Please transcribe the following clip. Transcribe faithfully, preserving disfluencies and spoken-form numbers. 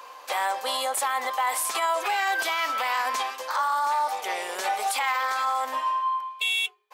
The wheels on the bus go round and round all through the town.